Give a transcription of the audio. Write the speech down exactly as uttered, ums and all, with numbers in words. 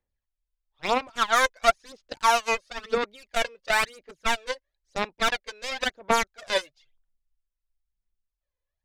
हम अहाँक अशिष्ट आ असहयोगी कर्मचारीक संग संपर्क नहि रखबाक अछि।